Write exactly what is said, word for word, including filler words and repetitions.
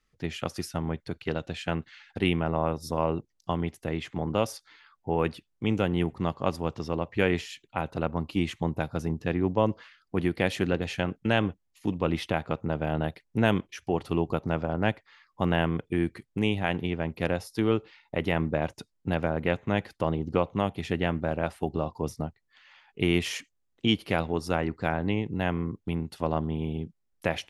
és azt hiszem, hogy tökéletesen rímel azzal, amit te is mondasz, hogy mindannyiuknak az volt az alapja, és általában ki is mondták az interjúban, hogy ők elsődlegesen nem futballistákat nevelnek, nem sportolókat nevelnek, hanem ők néhány éven keresztül egy embert nevelgetnek, tanítgatnak, és egy emberrel foglalkoznak. És így kell hozzájuk állni, nem mint valami test